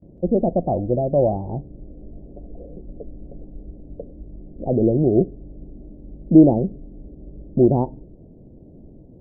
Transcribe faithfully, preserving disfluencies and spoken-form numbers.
ไม่ช่วยซักกระเป๋าก็ได้ปะวะอ่ะเดี๋ยวเลี้ยงหมูดูหนังหมูทะ